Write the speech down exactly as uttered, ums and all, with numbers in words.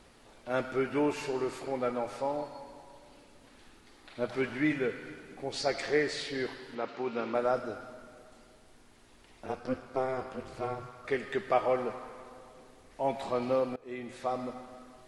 Un peu d'eau sur le front d'un enfant, un peu d'huile consacrée sur la peau d'un malade, un peu de pain, un peu de vin, quelques paroles entre un homme et une femme